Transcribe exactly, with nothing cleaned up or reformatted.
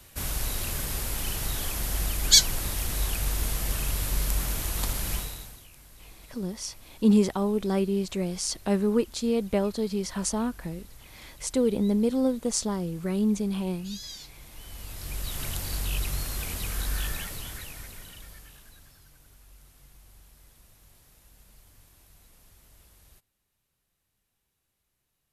Nicholas, in his old lady's dress, over which he had belted his hussar coat, stood in the middle of the sleigh, reins in hand.